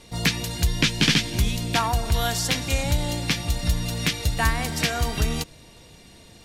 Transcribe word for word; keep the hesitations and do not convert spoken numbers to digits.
你到我身边，带着微